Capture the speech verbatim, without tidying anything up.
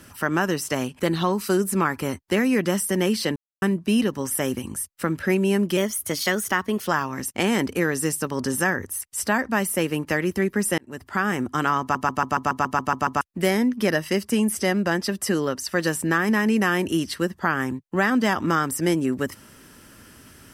for Mother's Day than Whole Foods Market. They're your destination. Unbeatable savings, from premium gifts to show-stopping flowers and irresistible desserts. Start by saving thirty-three percent with Prime on all ba ba ba ba ba ba ba ba ba. Then get a fifteen-stem bunch of tulips for just nine ninety-nine each with Prime. Round out Mom's menu with